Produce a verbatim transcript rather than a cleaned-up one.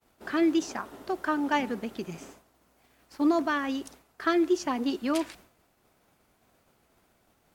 管理者と考えるべきです。その場合、管理者に要